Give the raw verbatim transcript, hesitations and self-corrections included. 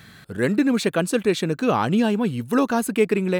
ரெண்டு நிமிஷ கன்ஸல்டேஷனுக்கு அநியாயமா இவ்ளோ காசு கேக்குறீங்களே!